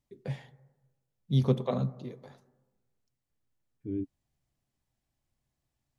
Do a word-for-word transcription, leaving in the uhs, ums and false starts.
いいことかなっていう。うん。